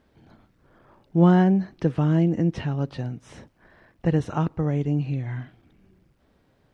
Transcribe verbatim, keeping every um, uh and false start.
one divine intelligence that is operating here.